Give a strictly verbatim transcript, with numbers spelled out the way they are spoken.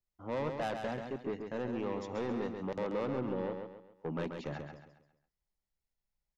ها در درک بهتر نیازهای مهمانان ما کمک کرد.